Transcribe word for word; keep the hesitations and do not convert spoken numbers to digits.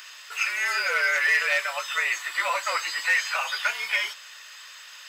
tyve et eller andet åndssvagt. Det var også noget digitalt trappe. Sådan en kan I.